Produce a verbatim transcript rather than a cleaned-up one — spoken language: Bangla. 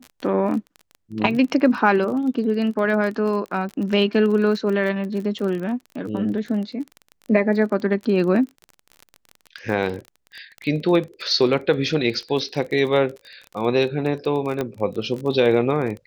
তো হুম। একদিক থেকে ভালো, কিছুদিন পরে হয়তো ভেহিকেল গুলো সোলার এনার্জিতে চলবে, এরকম হুম। তো শুনছি। দেখা যাক কতটা কি এগোয়। হ্যাঁ, কিন্তু ওই সোলারটা ভীষণ এক্সপোজ থাকে। এবার আমাদের এখানে তো মানে ভদ্রসভ্য জায়গা নয়,